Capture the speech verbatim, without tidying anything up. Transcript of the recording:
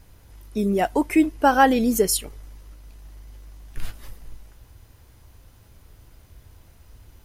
Il n'y a aucune parallélisation.